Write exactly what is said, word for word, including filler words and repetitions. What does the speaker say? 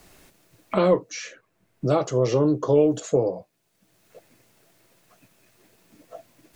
Ouch! That was uncalled for.